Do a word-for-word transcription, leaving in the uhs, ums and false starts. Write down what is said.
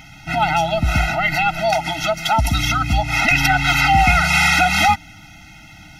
Howler, right half wall, goes up top of the circle. He's got the score!